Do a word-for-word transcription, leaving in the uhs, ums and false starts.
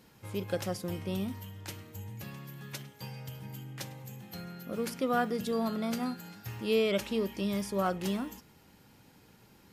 फिर कथा सुनते हैं। और उसके बाद जो हमने ना ये रखी होती हैं सुहागियाँ,